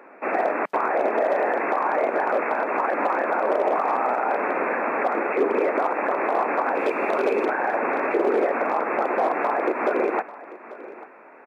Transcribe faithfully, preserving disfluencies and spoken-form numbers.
Juliet Oscar Papa Victor Lima.